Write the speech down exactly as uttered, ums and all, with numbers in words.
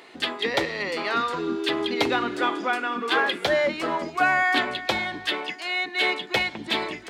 Yeah, yo. You gonna drop right on the way. I say you work in iniquity.